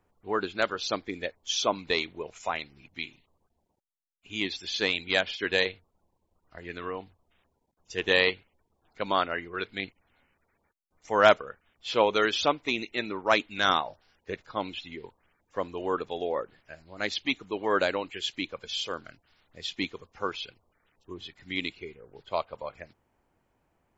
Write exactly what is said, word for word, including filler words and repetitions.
The Lord is never something that someday will finally be. He is the same yesterday. Are you in the room? Today. Come on, are you with me? Forever. So there is something in the right now that comes to you from the word of the Lord. And when I speak of the word, I don't just speak of a sermon. I speak of a person who is a communicator. We'll talk about him.